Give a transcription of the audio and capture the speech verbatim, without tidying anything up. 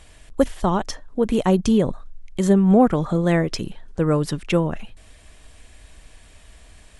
With thought, with the ideal, is immortal hilarity, the rose of joy.